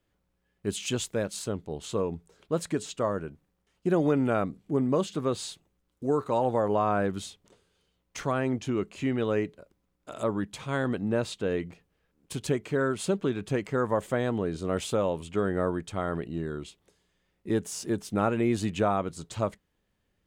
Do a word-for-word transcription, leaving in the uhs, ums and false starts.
It's just that simple. So let's get started. You know, when um, when most of us work all of our lives trying to accumulate a retirement nest egg to take care, simply to take care of our families and ourselves during our retirement years, it's it's not an easy job. It's a tough.